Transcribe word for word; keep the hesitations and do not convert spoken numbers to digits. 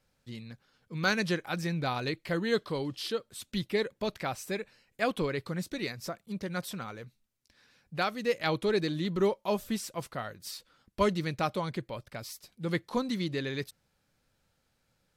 un manager aziendale, career coach, speaker, podcaster e autore con esperienza internazionale. Davide è autore del libro Office of Cards, poi diventato anche podcast, dove condivide le lezioni